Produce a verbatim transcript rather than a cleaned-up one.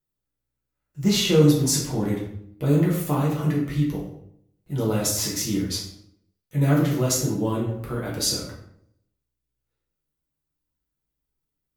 This show has been supported by under five hundred people in the last six years, an average of less than one per episode.